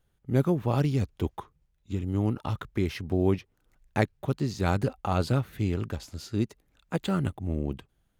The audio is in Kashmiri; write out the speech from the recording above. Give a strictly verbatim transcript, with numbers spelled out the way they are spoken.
مےٚ گوٚو واریاہ دکھ ییٚلہ میون اکھ پیشہ بوج اکہ کھۄتہٕ زیادٕ اعضاء فیل گژھنہٕ سۭتۍ اچانک موٗد۔